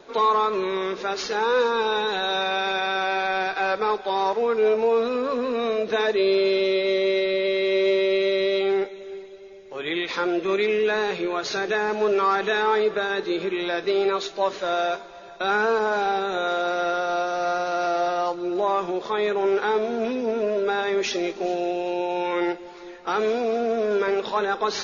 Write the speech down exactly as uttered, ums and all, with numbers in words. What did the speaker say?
فساء مطر المنذرين قل الحمد لله وسلام على عباده الذين اصطفى الله خير أم ما يشركون أمن خلق